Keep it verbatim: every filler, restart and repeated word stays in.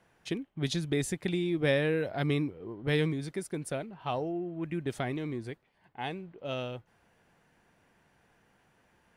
which is basically where, I mean, where your music is concerned. How would you define your music? And uh,